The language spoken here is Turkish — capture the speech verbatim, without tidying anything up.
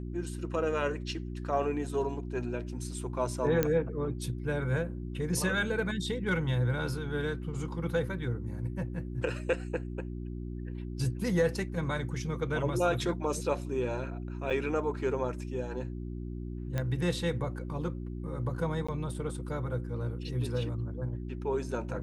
Bir sürü para verdik. Çip kanuni zorunluluk dediler. Kimse sokağa salmadı. Evet, evet, o çiplerde. Kedi severlere ben şey diyorum yani, biraz böyle tuzu kuru tayfa diyorum yani. Ciddi gerçekten, hani kuşun o kadar masraflı. Vallahi çok masraflı ya. Hayrına bakıyorum artık yani. Ya bir de şey bak, alıp bakamayıp ondan sonra sokağa bırakıyorlar işte evcil hayvanlar. Yani. Çip o yüzden tak.